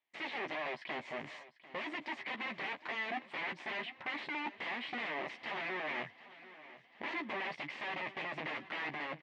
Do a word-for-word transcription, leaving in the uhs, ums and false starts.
Vision Dallas cases. Visit discovery.com forward slash personal dash notes to learn more. One of the most exciting things about gardening